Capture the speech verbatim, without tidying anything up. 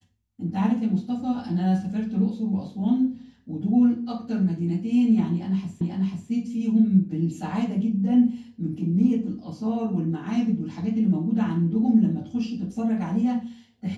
انت عارف يا مصطفى، انا سافرت الاقصر واسوان، ودول اكتر مدينتين يعني انا حسيت انا حسيت فيهم بالسعاده جدا من كميه الاثار والمعابد والحاجات اللي موجوده عندهم. لما تخش تتفرج عليها